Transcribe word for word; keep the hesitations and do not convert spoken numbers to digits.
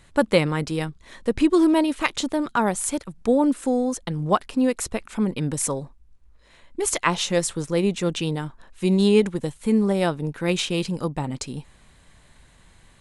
But there, my dear, the people who manufacture them are a set of born fools, and what can you expect from an imbecile? Mister Ashurst was Lady Georgina, veneered with a thin layer of ingratiating urbanity.